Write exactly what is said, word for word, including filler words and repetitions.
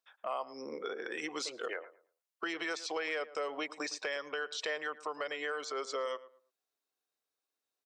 Um, he was Thank you. previously at the Weekly Standard, Standard for many years as a